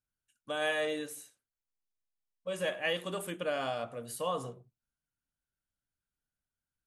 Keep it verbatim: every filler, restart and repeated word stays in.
Mas, pois é, aí quando eu fui pra, pra Viçosa,